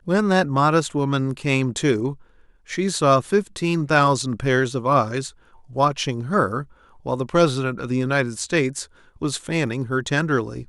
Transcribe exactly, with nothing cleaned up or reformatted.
When that modest woman came to, she saw fifteen thousand pairs of eyes watching her while the President of the United States was fanning her tenderly.